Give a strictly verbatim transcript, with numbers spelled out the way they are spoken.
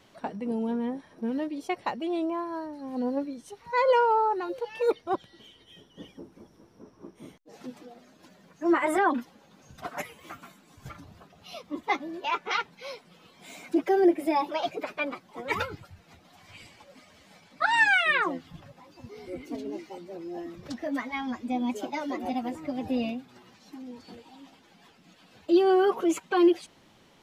Khả tinh không mana? Nó nó bị sắc khả tinh nhanh à? Nó nó bị sắc. Hello, nằm thúc kêu. Mak Zong. Ya. Nika mana kerja? Mak ikut tak tanda. Wow. Ikut mak nama mak jama cik dah mak jara pas ke betul. Ayo, kus pani.